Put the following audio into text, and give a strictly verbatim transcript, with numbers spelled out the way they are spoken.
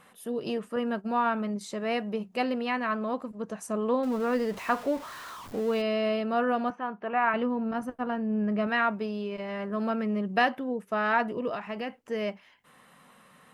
دسوقي، وفي مجموعة من الشباب بيتكلم يعني عن مواقف بتحصل لهم وبيقعدوا يضحكوا. ومرة مثلا طلع عليهم مثلا جماعة بي اللي هما من البدو، فقعدوا يقولوا حاجات